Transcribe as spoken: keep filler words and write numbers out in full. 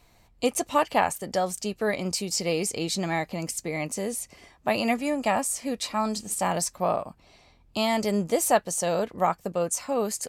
It's a podcast that delves deeper into today's Asian American experiences by interviewing guests who challenge the status quo. And in this episode, Rock the Boat's host,